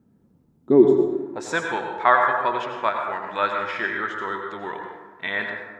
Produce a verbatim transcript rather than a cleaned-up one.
Ghost, a simple, powerful publishing platform that allows you to share your story with the world. And